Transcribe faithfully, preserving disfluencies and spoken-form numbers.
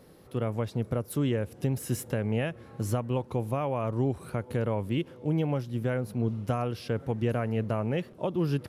która właśnie pracuje w tym systemie, zablokowała ruch hakerowi, uniemożliwiając mu dalsze pobieranie danych od użytkownika.